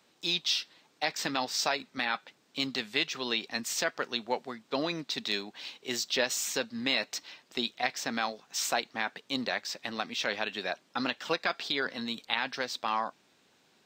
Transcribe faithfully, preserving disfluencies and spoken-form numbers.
each X M L sitemap individually and separately, what we're going to do is just submit the X M L sitemap index, and let me show you how to do that. I'm going to click up here in the address bar